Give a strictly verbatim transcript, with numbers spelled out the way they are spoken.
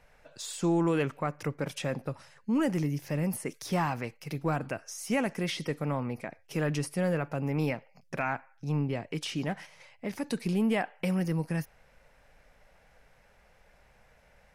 solo del quattro per cento. Una delle differenze chiave che riguarda sia la crescita economica che la gestione della pandemia tra India e Cina è il fatto che l'India è una democrazia